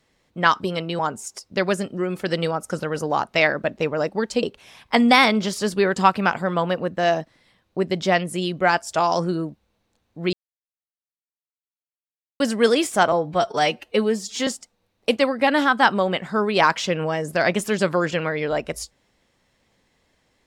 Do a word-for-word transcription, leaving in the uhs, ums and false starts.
not being a nuanced, there wasn't room for the nuance because there was a lot there, but they were like, we're taking. And then just as we were talking about her moment with the with the Gen Z Bratz doll who re- was really subtle, but like it was just, if they were going to have that moment, her reaction was there. I guess there's a version where you're like, it's